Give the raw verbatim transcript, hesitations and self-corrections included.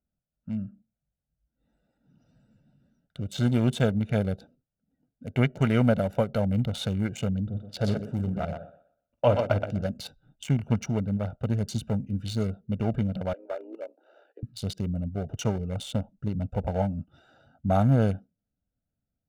Mm. Du har tidligere udtalt, Michael, at at du ikke kunne leve med, at der var folk, der var mindre seriøse og mindre talentfulde end dig, og at de vandt. Cykelkulturen, den var på det her tidspunkt inficeret med doping, og der var ingen vej udenom. Enten så steg man ombord på toget, eller også så blev man på perronen. Mange